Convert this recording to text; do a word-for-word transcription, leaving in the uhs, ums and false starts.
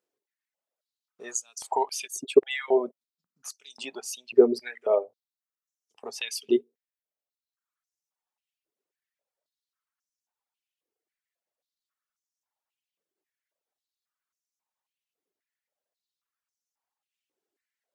Exato. Ficou, você se sentiu meio desprendido, assim, digamos, né, do processo ali.